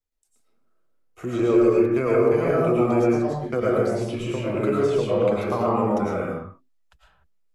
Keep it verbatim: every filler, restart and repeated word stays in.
Plusieurs députés européens ont donné naissance à la constitution d'une commission d'enquête parlementaire.